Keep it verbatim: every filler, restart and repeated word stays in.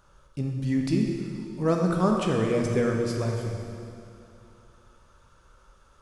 In beauty, or on the contrary, as there is life in?